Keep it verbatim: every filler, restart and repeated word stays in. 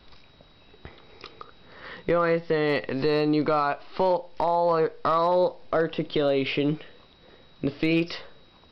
You know what I'm saying? And then you got full all all articulation in the feet,